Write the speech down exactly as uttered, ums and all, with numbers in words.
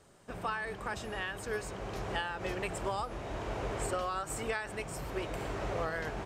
The fire question and answers, uh, maybe next vlog. So I'll see you guys next week or